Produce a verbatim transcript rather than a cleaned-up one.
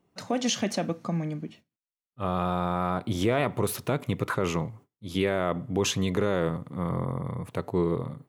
Подходишь хотя бы к кому-нибудь? А, я просто так не подхожу. Я больше не играю э, в такую